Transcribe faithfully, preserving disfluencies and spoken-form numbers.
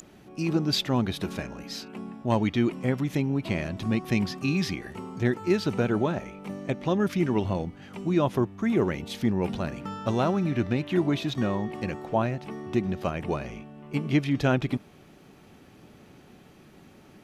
even the strongest of families. While we do everything we can to make things easier, there is a better way. At Plummer Funeral Home, we offer pre-arranged funeral planning, allowing you to make your wishes known in a quiet, dignified way. It gives you time to